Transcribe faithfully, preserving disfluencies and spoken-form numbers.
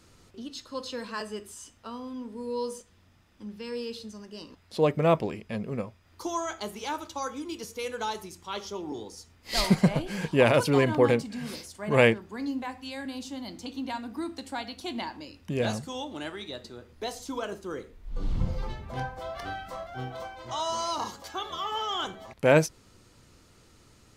Each culture has its own rules and variations on the game. So like Monopoly and Uno. Cora, as the Avatar, you need to standardize these Pi Show rules. Okay. Yeah, I'll that's really that important. On my to-do list right, right after bringing back the Air Nation and taking down the group that tried to kidnap me. Yeah. That's cool, whenever you get to it. Best two out of three. Oh, come on! Best